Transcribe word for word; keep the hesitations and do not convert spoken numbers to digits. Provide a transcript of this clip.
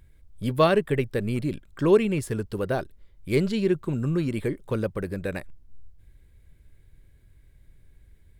இவ்வாறு கிடைத்த நீரில் குளோரினை செலுத்துவதால் எஞ்சியிருக்கும் நுண்ணுயிரிகள் கொல்லப்படுகின்றன.